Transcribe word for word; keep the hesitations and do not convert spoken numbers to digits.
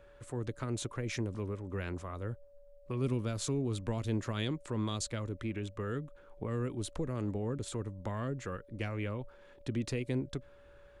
For the consecration of the little grandfather, the little vessel was brought in triumph from Moscow to Petersburg, where it was put on board a sort of barge or gallio to be taken to